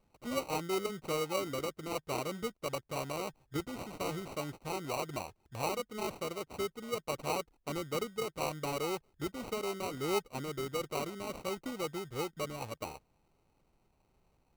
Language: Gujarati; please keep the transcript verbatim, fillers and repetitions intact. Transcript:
આ આંદોલન ચળવળ લડતના પ્રારંભિક તબક્કામાં બ્રિટિશ શાહી સંસ્થાનવાદમાં ભારતના સર્વક્ષેત્રીય પછાત અને દરિદ્ર કામદારો બ્રિટિશરોના લોભ અને બેદરકારીના સૌથી વધુ ભોગ બન્યા હતા.